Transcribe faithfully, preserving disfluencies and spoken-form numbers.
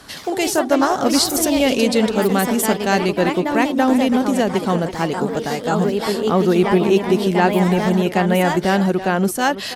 उनकै शब्दमा अविश्वसनीय एजेन्टहरूमाथि सरकारले गरेको क्र्याकडाउनले नतिजा देखाउन थालेको बताएका हुन्। आउँदो अप्रिल एकदेखि लागू हुने भनिएका नयाँ विधानहरूका अनुसार